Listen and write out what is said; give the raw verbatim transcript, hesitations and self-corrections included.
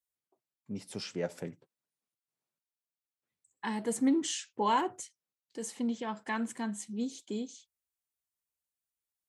nicht so schwer fällt. Das mit dem Sport, das finde ich auch ganz, ganz wichtig.